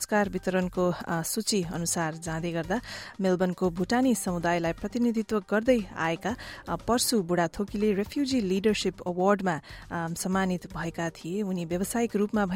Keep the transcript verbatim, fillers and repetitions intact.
पुरस्कार वितरणको सूची अनुसार जाँदै गर्दा मेलबर्नको भुटानी समुदायलाई प्रतिनिधित्व गर्दै आएका पर्सु बुढाथोकीले रेफ्युजी लिडरशिप अवार्डमा सम्मानित भएका थिए। उनी व्यावसायिक रूपमा